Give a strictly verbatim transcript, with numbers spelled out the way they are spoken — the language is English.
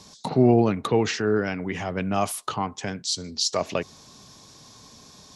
cool and kosher and we have enough contents and stuff like